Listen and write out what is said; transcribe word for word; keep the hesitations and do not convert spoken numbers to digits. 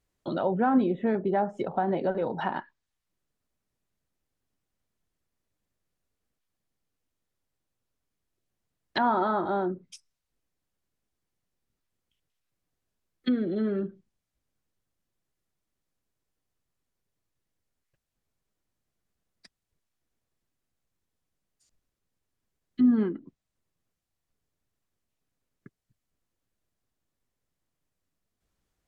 的。我不知道你是比较喜欢哪个流派。嗯嗯嗯嗯嗯嗯